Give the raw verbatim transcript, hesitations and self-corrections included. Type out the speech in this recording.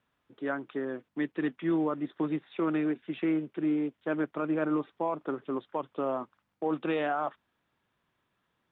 anche mettere più a disposizione questi centri sia per praticare lo sport, perché lo sport oltre a